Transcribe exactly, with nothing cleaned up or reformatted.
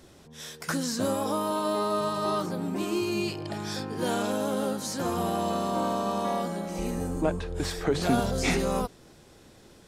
Cause all of me loves all of you. Let this person in.